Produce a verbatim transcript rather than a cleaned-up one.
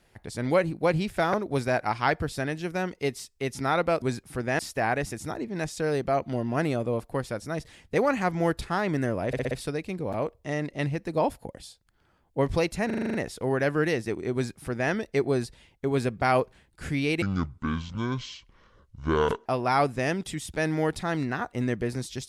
practice. And what he, what he found was that a high percentage of them, it's it's not about, was for them status, it's not even necessarily about more money, although of course that's nice. They want to have more time in their life so they can go out and, and hit the golf course or play tennis or whatever it is. It, it was, for them, it was it was about creating a business that allowed them to spend more time not in their business, just